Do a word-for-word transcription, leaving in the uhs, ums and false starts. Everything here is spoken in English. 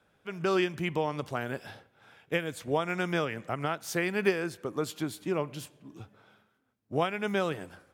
seven billion people on the planet, and it's one in a million. I'm not saying it is, but let's just, you know, just one in a million.